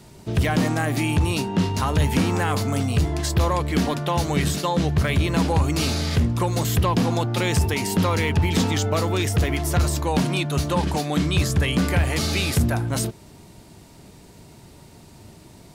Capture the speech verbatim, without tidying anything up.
Я не на війні, але війна в мені. Сто років по тому і знову країна в огні. Кому сто, кому триста, історія більш ніж барвиста. Від царського гніту до комуніста і кагебіста.